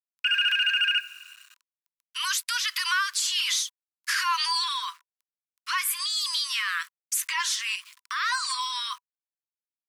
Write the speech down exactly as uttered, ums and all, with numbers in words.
Ну что же ты молчишь, хамло? Возьми меня, скажи «Алло».